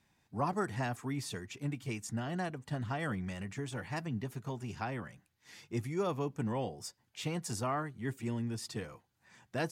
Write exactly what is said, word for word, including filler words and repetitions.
Robert Half research indicates nine out of ten hiring managers are having difficulty hiring. If you have open roles, chances are you're feeling this too. That's